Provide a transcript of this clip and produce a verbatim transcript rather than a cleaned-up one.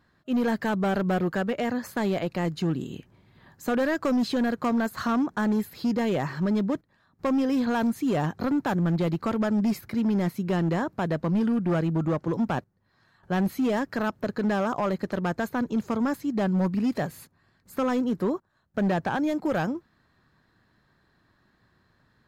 Inilah kabar baru K B R, saya Eka Juli. Saudara Komisioner Komnas H A M Anis Hidayah menyebut pemilih lansia rentan menjadi korban diskriminasi ganda pada pemilu dua ribu dua puluh empat. Lansia kerap terkendala oleh keterbatasan informasi dan mobilitas. Selain itu, pendataan yang kurang,